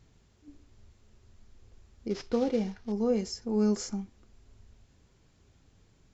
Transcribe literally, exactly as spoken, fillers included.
история лоис уилсон